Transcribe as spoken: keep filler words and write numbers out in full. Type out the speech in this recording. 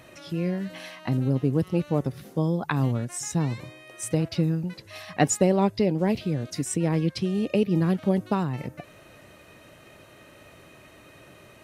here and will be with me for the full hour. So stay tuned and stay locked in right here to C I U T eighty-nine point five